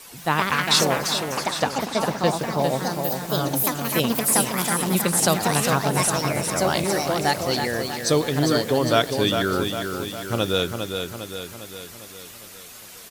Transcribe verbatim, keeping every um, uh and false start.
that actual stuff, the physical thing. You can still kind of have it. You can still kind of have it. So if you were going back to your, so if you were going back to your kind of the kind of the kind of the